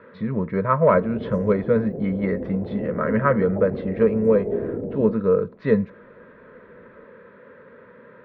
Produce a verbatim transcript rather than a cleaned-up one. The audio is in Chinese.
其实我觉得他后来就是成为算是爷爷经纪人嘛，因为他原本其实就因为做这个建筑